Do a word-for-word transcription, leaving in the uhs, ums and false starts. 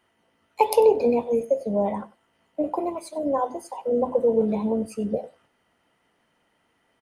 Akken i d-nniɣ di tazwara, nekkni isem-nneɣ d aseḥnunneɣ d uwelleh n umsider.